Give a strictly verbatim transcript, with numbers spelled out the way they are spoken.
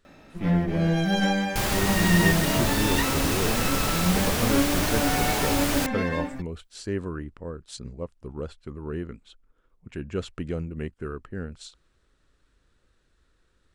Cutting off the most savory parts and left the rest to the ravens, which had just begun to make their appearance.